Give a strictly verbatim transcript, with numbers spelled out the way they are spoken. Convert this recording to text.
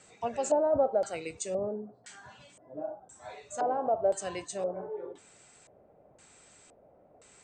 Alfa, salamat na sa lechon. Salamat na sa lechon.